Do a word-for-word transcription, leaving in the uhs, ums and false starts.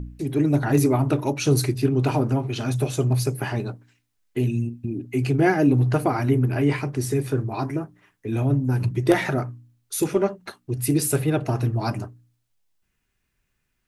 بتقول انك عايز يبقى عندك اوبشنز كتير متاحه قدامك، مش عايز تحصر نفسك في حاجه. الاجماع اللي متفق عليه من اي حد سافر معادله، اللي هو انك بتحرق سفنك وتسيب السفينه بتاعت المعادله.